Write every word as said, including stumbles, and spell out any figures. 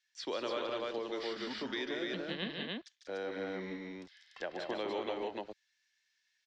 zu einer weiteren Folge Flutobene. Mhm. Ähm, ja, muss man da überhaupt noch was